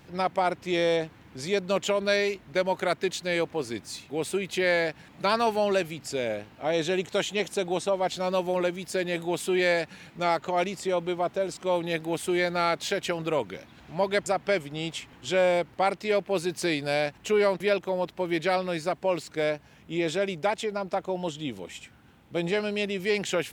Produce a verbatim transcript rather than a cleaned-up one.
na partię zjednoczonej, demokratycznej opozycji. Głosujcie na Nową Lewicę, a jeżeli ktoś nie chce głosować na Nową Lewicę, niech głosuje na Koalicję Obywatelską, niech głosuje na Trzecią Drogę. Mogę zapewnić, że partie opozycyjne czują wielką odpowiedzialność za Polskę i jeżeli dacie nam taką możliwość, będziemy mieli większość w